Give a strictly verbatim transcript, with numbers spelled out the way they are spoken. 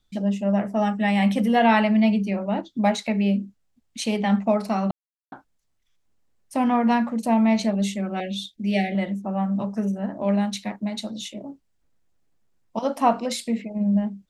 çalışıyorlar falan filan. Yani kediler alemine gidiyorlar. Başka bir şeyden, portaldan. Sonra oradan kurtarmaya çalışıyorlar diğerleri falan. O kızı oradan çıkartmaya çalışıyor. O da tatlış bir filmdi.